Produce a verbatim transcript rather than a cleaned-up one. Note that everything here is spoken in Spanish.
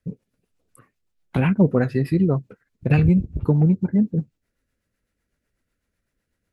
Claro, por así decirlo. Era alguien común y corriente.